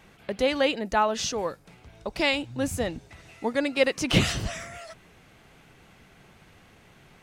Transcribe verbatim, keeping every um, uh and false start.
A day late and a dollar short. Okay, listen, we're gonna get it together.